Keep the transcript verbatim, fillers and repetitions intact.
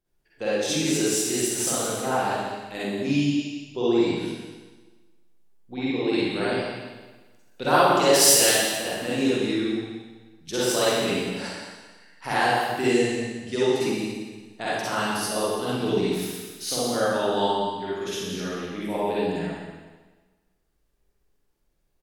that Jesus is the Son of God, and we believe. We believe, right? But I would guess that, that many of you, just like me, have been guilty at times of unbelief somewhere along your Christian journey. We've all been there.